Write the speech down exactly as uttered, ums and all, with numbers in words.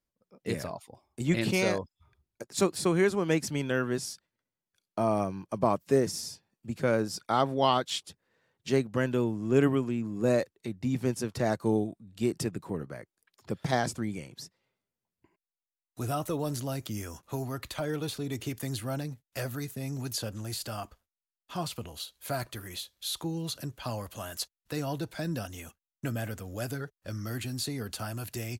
It's yeah. awful. You and can't. So, so, so here's what makes me nervous um, about this, because I've watched Jake Brendel literally let a defensive tackle get to the quarterback the past three games. Without the ones like you who work tirelessly to keep things running, everything would suddenly stop. Hospitals, factories, schools, and power plants, they all depend on you. No matter the weather, emergency, or time of day,